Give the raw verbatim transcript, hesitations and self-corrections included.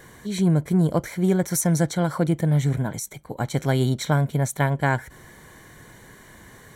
Blížím k ní od chvíle, co jsem začala chodit na žurnalistiku a četla její články na stránkách